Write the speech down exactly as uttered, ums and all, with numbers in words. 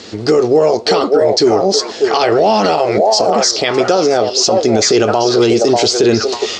good world conquering tools. I want them! So I guess Cammy does have something to say to Bowser that he's interested in.